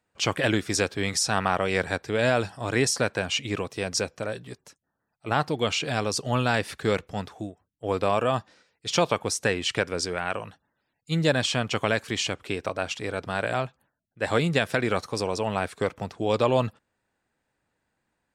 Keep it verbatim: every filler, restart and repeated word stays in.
Csak előfizetőink számára érhető el a részletes írott jegyzettel együtt. Látogass el az onlifekör pont hu oldalra, és csatlakozz te is kedvező áron. Ingyenesen csak a legfrissebb két adást éred már el, de ha ingyen feliratkozol az onlifekör pont hu oldalon,